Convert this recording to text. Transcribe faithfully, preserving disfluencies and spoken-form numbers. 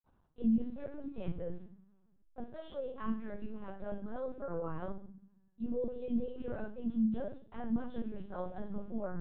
In new circumstances, especially after you have done well for a while, you will be in danger of thinking just as much of yourself as before.